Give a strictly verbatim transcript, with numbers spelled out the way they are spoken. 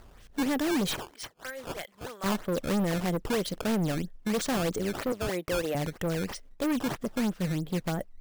He had owned the shoes, or as yet no lawful owner had appeared to claim them, and besides, it was so very dirty out of doors. They were just the thing for him, he thought.